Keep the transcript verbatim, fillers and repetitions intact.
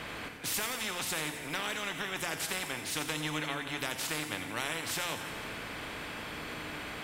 Some of you will say, no, I don't agree with that statement. So then you would argue that statement, right? So